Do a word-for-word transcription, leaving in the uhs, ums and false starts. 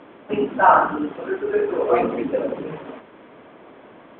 Quindi,